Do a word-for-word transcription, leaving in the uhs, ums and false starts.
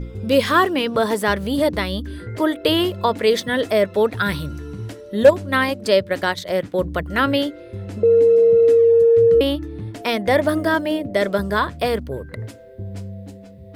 बिहार में ॿ हज़ार वीह ताईं कुल टे ऑपरेशनल एयरपोर्ट आहिनि। लोकनायक जयप्रकाश एयरपोर्ट पटना में ऐं दरभंगा में दरभंगा एयरपोर्ट।